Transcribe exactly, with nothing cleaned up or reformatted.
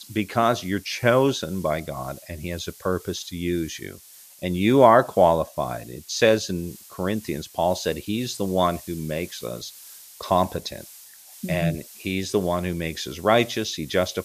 because you're chosen by God and he has a purpose to use you. And you are qualified. It says in Corinthians, Paul said he's the one who makes us competent. Mm-hmm. And he's the one who makes us righteous. He justifies